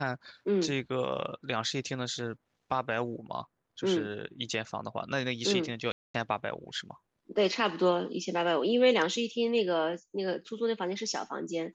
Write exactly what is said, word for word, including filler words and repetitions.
看嗯这个两室一厅的是八百五吗？就嗯是一间房的话，那那一室一嗯，厅就一千八百五是吗？对，差不多一千八百五，因为两室一厅那个那个出租那房间是小房间，